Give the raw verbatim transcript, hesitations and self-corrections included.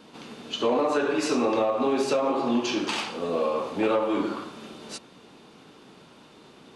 что она записана на одной из самых лучших э, мировых